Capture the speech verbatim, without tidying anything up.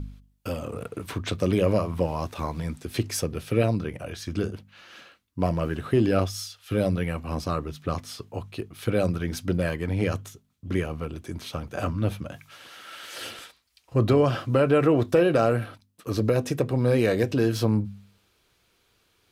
uh, fortsätta leva var att han inte fixade förändringar i sitt liv. Mamma ville skiljas, förändringar på hans arbetsplats och förändringsbenägenhet blev väldigt intressant ämne för mig. Och då började jag rota i det där och så började jag titta på mitt eget liv som